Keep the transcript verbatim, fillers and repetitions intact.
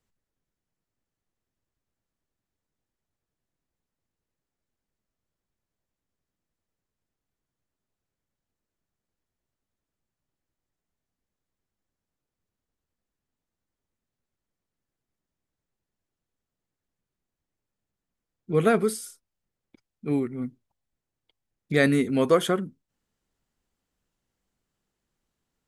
والله بص، قول قول. يعني موضوع شرم.